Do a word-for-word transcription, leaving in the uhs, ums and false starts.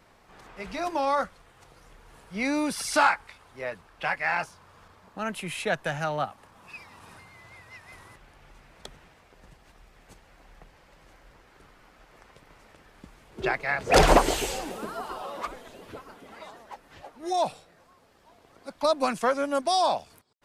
Hey, Gilmore, you suck, you jackass. Why don't you shut the hell up? Jackass. Whoa! The club went further than the ball.